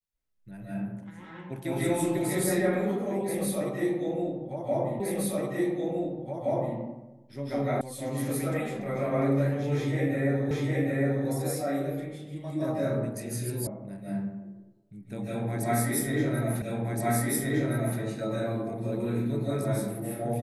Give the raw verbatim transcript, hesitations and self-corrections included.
né? Porque o Porque o seu, o seu seria muito bom ter isso aí como hobby, ter isso aí como hobby, jogar. Só que justamente o trabalho da tecnologia, a ideia do, a ideia do você sair da frente de uma tela, tem que ser no celular, né? Então, por mais que eu esteja, né, na, então, por mais que eu esteja, né, na frente da tela do computador ali, tocando, mas o foco